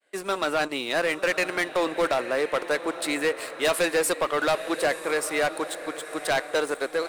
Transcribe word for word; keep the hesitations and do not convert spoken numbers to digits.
इसमें मजा नहीं है यार, एंटरटेनमेंट तो उनको डालना ही पड़ता है कुछ चीजें, या फिर जैसे पकड़ लो आप कुछ एक्ट्रेस या कुछ कुछ कुछ एक्टर्स रहते हैं